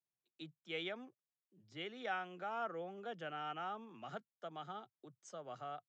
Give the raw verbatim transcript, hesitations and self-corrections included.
इत्ययं ज़ेलियाङ्गारोङ्गजनानां महत्तमः उत्सवः अस्ति।